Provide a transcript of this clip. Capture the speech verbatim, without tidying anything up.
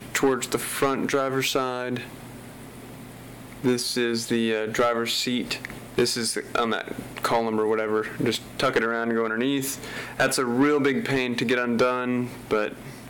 towards the front driver's side. This is the uh, driver's seat. This is on that column or whatever. Just tuck it around and go underneath. That's a real big pain to get undone, but